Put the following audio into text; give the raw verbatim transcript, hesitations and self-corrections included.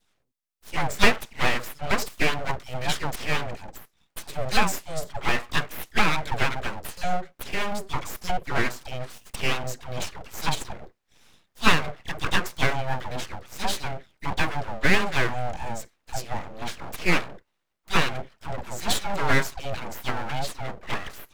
Im zweiten Life must be the initial inheritance. To this is the life expand development through teams extinct diversity teams initial position. Here, at the external initial position, whatever the real variable is, is your initial team. Then, from the position diversity consideration of path.